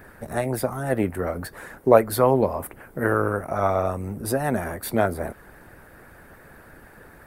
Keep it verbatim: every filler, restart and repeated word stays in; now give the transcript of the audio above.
anxiety drugs like Zoloft or um, Xanax, not Xanax.